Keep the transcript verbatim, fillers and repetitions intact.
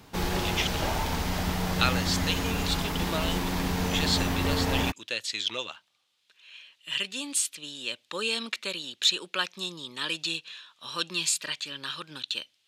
Nečtu. Ale stejně jistotu mám, že se vynasnaží utéct si znova. Hrdinství je pojem, který při uplatnění na lidi hodně ztratil na hodnotě.